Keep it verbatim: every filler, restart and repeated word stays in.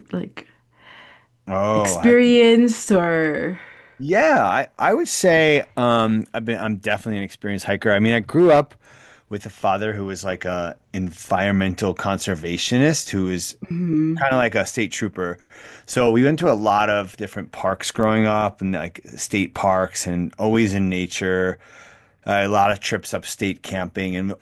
like Oh, I, experienced or yeah, I, I would say um I've been I'm definitely an experienced hiker. I mean, I grew up with a father who was like a environmental conservationist who was Mhm. kind of like a state trooper. So we went to a lot of different parks growing up and like state parks and always in nature. Uh, a lot of trips upstate camping and